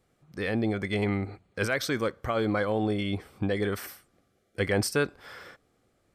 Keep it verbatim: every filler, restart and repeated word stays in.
the ending of the game is actually like probably my only negative against it.